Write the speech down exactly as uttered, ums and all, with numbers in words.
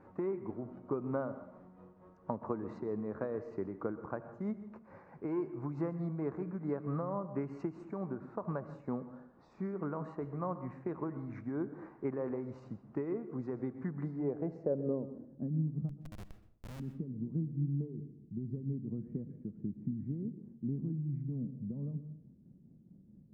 T, groupe commun entre le C N R S et l'école pratique, et vous animez régulièrement des sessions de formation sur l'enseignement du fait religieux et la laïcité. Vous avez publié récemment un ouvrage dans lequel vous résumez des années de recherche sur ce sujet, les religions dans l'enseignement